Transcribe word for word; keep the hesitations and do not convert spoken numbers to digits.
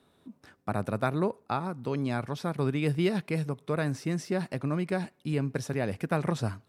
para tratarlo a doña Rosa Rodríguez Díaz, que es doctora en Ciencias Económicas y Empresariales. ¿Qué tal, Rosa?